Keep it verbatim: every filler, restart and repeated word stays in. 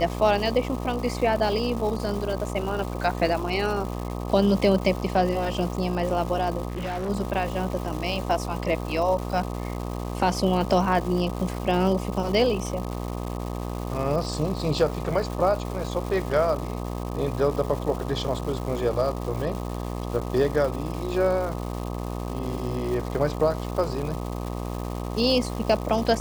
fora, né? Eu deixo um frango desfiado ali, vou usando durante a semana pro café da manhã. Quando não tenho tempo de fazer uma jantinha mais elaborada, já uso pra janta também. Faço uma crepioca, faço uma torradinha com frango, fica uma delícia. Ah, sim, sim, já fica mais prático, né? Só pegar ali, dá, dá pra colocar, deixar umas coisas congeladas também. Já pega ali e já... E fica mais prático de fazer, né? Isso, fica pronto assim.